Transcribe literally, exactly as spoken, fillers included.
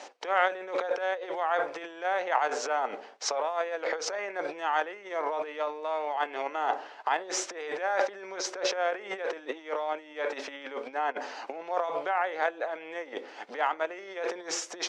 تعلن كتائب عبد الله عزام سرايا الحسين بن علي رضي الله عنهما عن استهداف المستشارية الإيرانية في لبنان ومربعها الأمني بعملية استشهاد